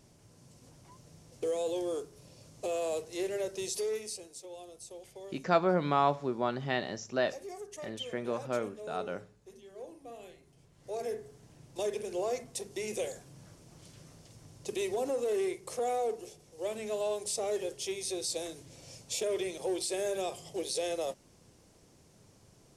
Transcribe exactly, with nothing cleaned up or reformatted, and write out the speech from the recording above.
They're all over uh, the internet these days, and so on and so forth. He covered her mouth with one hand and slapped and strangled her with the other. In your own mind, what it might have been like to be there, to be one of the crowd running alongside of Jesus and shouting, Hosanna, Hosanna.